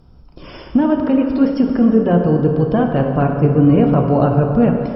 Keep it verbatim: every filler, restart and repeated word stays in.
Нават калі хтосьці з кандыдатаў у дэпутаты ад партыі вэ эн эф або а гэ пэ